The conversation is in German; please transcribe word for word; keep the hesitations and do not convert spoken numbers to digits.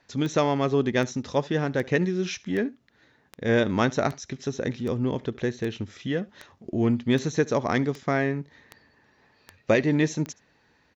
zumindest sagen wir mal so, die ganzen Trophy-Hunter kennen dieses Spiel. Äh, meines Erachtens gibt es das eigentlich auch nur auf der PlayStation vier. Und mir ist es jetzt auch eingefallen, weil demnächst sind